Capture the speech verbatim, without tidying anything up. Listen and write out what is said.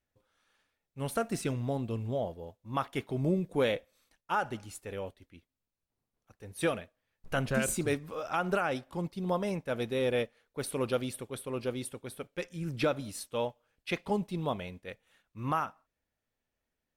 nonostante sia un mondo nuovo, ma che comunque ha degli stereotipi. Attenzione, tantissime, certo. Andrai continuamente a vedere questo l'ho già visto, questo l'ho già visto, questo il già visto c'è continuamente, ma